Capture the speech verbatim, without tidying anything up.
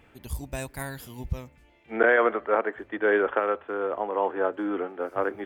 de groep bij elkaar geroepen? Nee, maar dat had ik het idee, dat gaat het uh, anderhalf jaar duren. Daar had ik niet